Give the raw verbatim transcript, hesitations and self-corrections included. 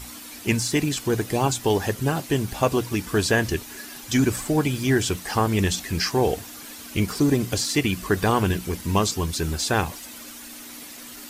In cities where the gospel had not been publicly presented due to forty years of communist control, including a city predominant with Muslims in the south.